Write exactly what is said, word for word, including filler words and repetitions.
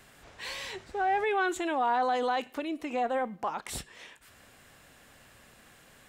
So every once in a while, I like putting together a box